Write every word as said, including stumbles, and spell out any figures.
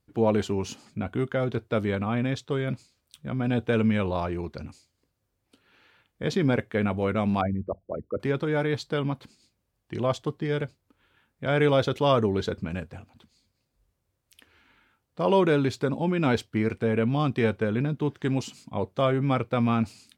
monipuolisuus näkyy käytettävien aineistojen ja menetelmien laajuutena. Esimerkkeinä voidaan mainita paikkatietojärjestelmät, tilastotiede ja erilaiset laadulliset menetelmät. Taloudellisten ominaispiirteiden maantieteellinen tutkimus auttaa ymmärtämään